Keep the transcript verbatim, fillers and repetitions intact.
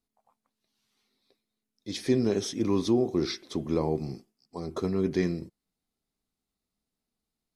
Ich finde es illusorisch zu glauben, man könne den